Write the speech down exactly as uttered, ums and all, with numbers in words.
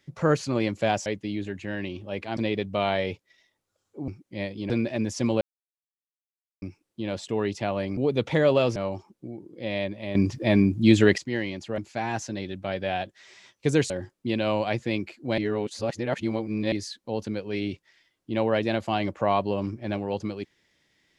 personally am fascinated by the user journey. Like I'm fascinated by, you know, and, and the similar, you know, storytelling, the parallels, you know, and, and, and user experience, right? I'm fascinated by that because there's, you know, I think when you're selected, after you won't ultimately, you know, we're identifying a problem and then we're ultimately